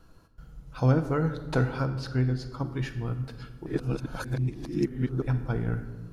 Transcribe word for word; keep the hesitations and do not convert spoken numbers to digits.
However, Turhan's greatest accomplishment was the Empire.